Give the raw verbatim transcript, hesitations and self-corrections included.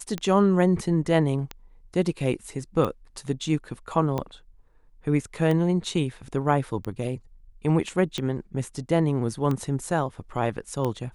Mister John Renton Denning dedicates his book to the Duke of Connaught, who is Colonel-in-Chief of the Rifle Brigade, in which regiment Mister Denning was once himself a private soldier.